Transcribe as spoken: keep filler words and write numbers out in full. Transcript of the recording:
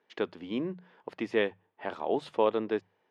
Stadt Wien auf diese herausfordernde